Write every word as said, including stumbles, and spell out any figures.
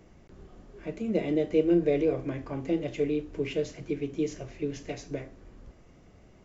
I think the entertainment value of my content actually pushes activities a few steps back